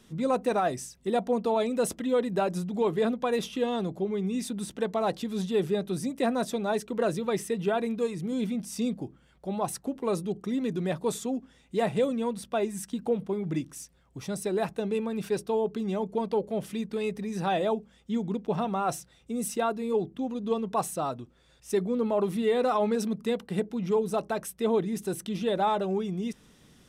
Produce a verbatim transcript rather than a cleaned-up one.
bilaterais. Ele apontou ainda as prioridades do governo para este ano, como o início dos preparativos de eventos internacionais que o Brasil vai sediar em dois mil e vinte e cinco, como as cúpulas do clima e do Mercosul e a reunião dos países que compõem o BRICS. O chanceler também manifestou a opinião quanto ao conflito entre Israel e o grupo Hamas, iniciado em outubro do ano passado. Segundo Mauro Vieira, ao mesmo tempo que repudiou os ataques terroristas que geraram o início